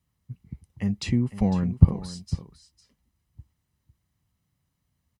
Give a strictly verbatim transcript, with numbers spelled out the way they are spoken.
and two and foreign, two posts. foreign posts.